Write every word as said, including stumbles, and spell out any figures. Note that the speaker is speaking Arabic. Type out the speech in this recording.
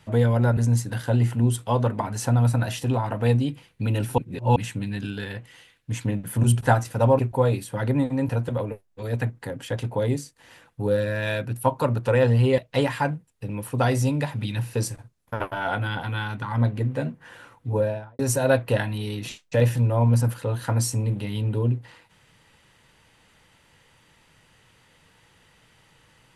عربيه ولا بيزنس يدخل لي فلوس، اقدر بعد سنه مثلا اشتري العربيه دي من الفضل، اه مش من ال مش من الفلوس بتاعتي. فده برضه كويس، وعجبني ان انت رتب اولوياتك بشكل كويس، وبتفكر بالطريقه اللي هي اي حد المفروض عايز ينجح بينفذها. فانا انا دعمك جدا. وعايز اسالك يعني، شايف ان هو مثلا في خلال الخمس سنين الجايين دول